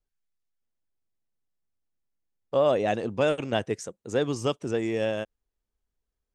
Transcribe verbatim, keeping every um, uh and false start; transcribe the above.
اه يعني البايرن هتكسب زي بالظبط زي